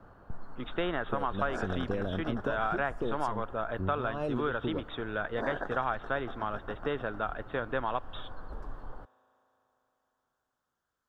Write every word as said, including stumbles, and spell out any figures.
üks teine samas haiges viibinud sünnitaja rääkis omakorda, et talle anti võõras imiksülle ja kästi raha eest välismaalaste eest teeselda, et see on tema laps.